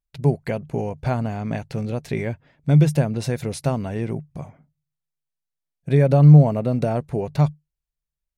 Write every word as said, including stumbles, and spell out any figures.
bokad på Pan Am etthundratre men bestämde sig för att stanna i Europa. Redan månaden därpå tappade